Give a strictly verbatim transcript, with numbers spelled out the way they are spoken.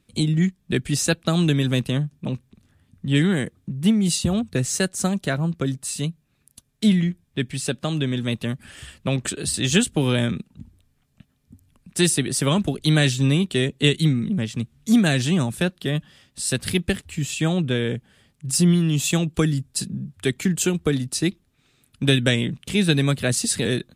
élu depuis septembre deux mille vingt et un. Donc, il y a eu une démission de sept cent quarante politiciens élus depuis septembre deux mille vingt et un. Donc, c'est juste pour... Euh, tu sais, c'est, c'est vraiment pour imaginer que... Euh, im, imaginer. Imager, en fait, que cette répercussion de diminution politique, de culture politique, de ben, crise de démocratie serait,